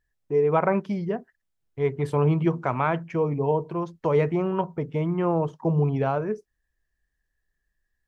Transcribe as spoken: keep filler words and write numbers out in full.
de Barranquilla, eh, que son los indios Camacho y los otros, todavía tienen unos pequeños comunidades